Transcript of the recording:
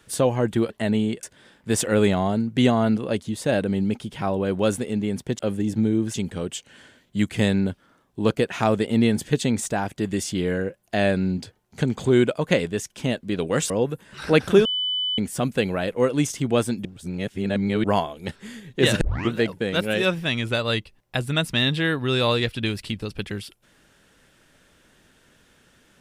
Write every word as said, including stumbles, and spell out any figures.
It's so hard to any this early on. Beyond, like you said, I mean, Mickey Callaway was the Indians' pitch of these moves. Coach, you can look at how the Indians' pitching staff did this year and conclude, okay, this can't be the worst world. Like, clearly something right, or at least he wasn't doing it wrong. Is yeah, the big thing. That's right? The other thing is that, like, as the Mets manager, really all you have to do is keep those pitchers